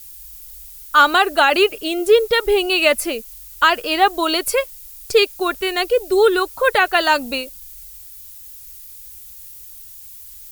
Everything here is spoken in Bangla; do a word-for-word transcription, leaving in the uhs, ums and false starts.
আমার গাড়ির ইঞ্জিনটা ভেঙে গেছে আর এরা বলেছে ঠিক করতে নাকি দু লক্ষ টাকা লাগবে।